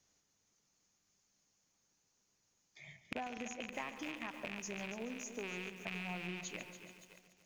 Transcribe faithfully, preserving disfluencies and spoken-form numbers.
Well, this exactly happens in an old story from Norwegia.